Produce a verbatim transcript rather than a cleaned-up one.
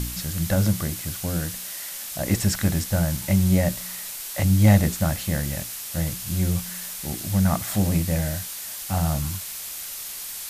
says, and doesn't break his word, uh, it's as good as done. And yet, and yet it's not here yet, right? You, we're not fully there. Um,